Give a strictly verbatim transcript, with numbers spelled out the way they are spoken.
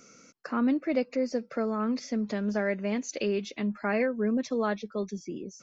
Common predictors of prolonged symptoms are advanced age and prior rheumatological disease.